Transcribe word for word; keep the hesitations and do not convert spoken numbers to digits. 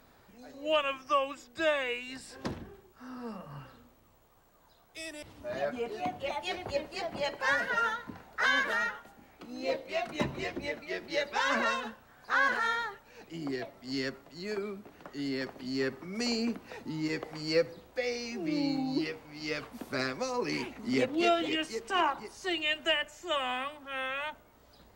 One of those days. Yep, yep, yep, yep, yep, yep, yep, uh-huh, uh-huh. Yep, yep, yep, yep, yep, yep, yep, uh-huh, uh-huh. Yep, yep, you, yep, yep, me, yep, yep, baby, yep, yep, family, yep, yep, yep. Will you stop singing that song, huh?